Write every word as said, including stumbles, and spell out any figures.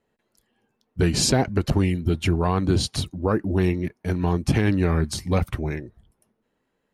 They sat between the Girondists' right wing and Montagnard's left wing.